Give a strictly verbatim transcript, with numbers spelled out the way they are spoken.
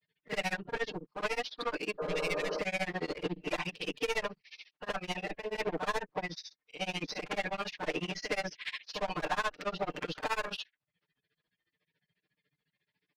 le dan presupuesto y poder hacer el viaje que quiero. También depende del lugar, pues eh, sé que algunos países son baratos, otros caros.